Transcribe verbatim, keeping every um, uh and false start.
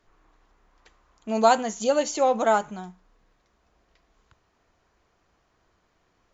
ну ладно сделай все обратно